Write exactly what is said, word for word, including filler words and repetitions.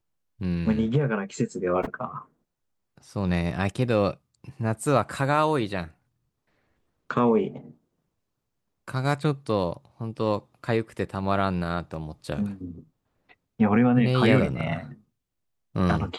まあ、うん。賑やかな季節ではあるか。そうね。あ、けど、夏は蚊が多いじゃん。顔いい。蚊がちょっと、ほんと、痒くてたまらんなと思っちゃう。うん。いや、俺はね、かゆそれ嫌だいね。な。うあの、ん。